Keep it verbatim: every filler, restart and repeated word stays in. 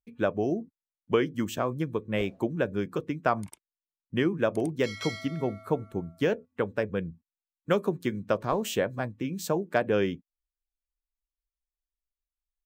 là bố, bởi dù sao nhân vật này cũng là người có tiếng tăm. Nếu là bố danh không chính ngôn không thuận chết trong tay mình, nói không chừng Tào Tháo sẽ mang tiếng xấu cả đời.